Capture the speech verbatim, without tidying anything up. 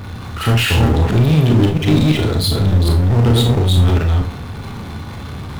Threshold. We need to repeat as an example. What is also